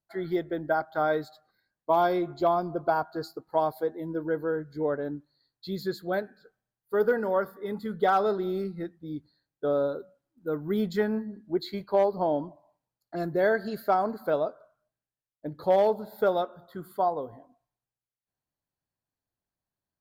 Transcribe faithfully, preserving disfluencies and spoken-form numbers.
after he had been baptized by John the Baptist, the prophet, in the river Jordan, Jesus went further north into Galilee, the, the, the region which he called home, and there he found Philip and called Philip to follow him.